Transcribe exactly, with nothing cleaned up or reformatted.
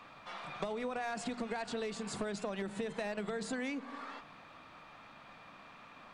But we want to ask you congratulations first on your fifth anniversary.